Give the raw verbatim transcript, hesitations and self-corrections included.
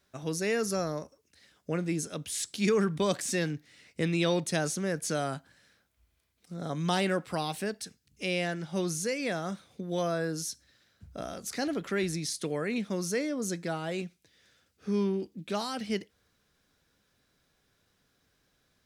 Hosea's uh, one of these obscure books in, in the Old Testament. It's a, a minor prophet. And Hosea was, uh, it's kind of a crazy story. Hosea was a guy who God had